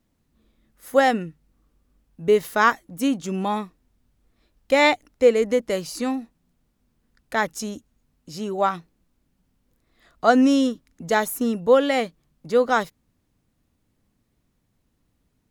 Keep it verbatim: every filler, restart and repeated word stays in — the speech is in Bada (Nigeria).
Fuem befa di juma ke télédétection kati jiwa. Oni jasin bólé géographie.